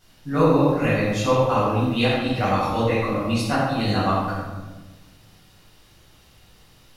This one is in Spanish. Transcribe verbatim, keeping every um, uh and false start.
Luego regresó a Bolivia y trabajó de economista y en la banca.